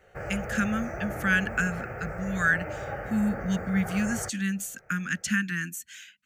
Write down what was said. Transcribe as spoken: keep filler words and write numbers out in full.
and come in front of a board who will review the students' um, attendance